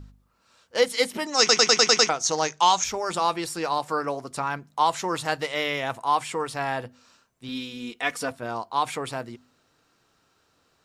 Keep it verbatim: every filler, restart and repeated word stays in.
It's it's been like, like, like, like, like so like offshores obviously offer it all the time. Offshores had the A A F. Offshores had the X F L. Offshores had the